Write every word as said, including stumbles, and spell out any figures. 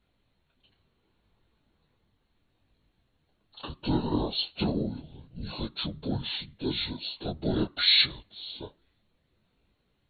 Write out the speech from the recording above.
Который расстроил. Не хочу больше даже с тобой общаться.